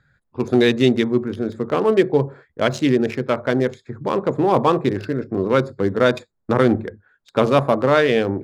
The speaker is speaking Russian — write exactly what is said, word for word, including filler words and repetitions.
Собственно говоря, деньги выплеснулись в экономику, осели на счетах коммерческих банков, ну, а банки решили, что называется, поиграть на рынке, сказав аграриям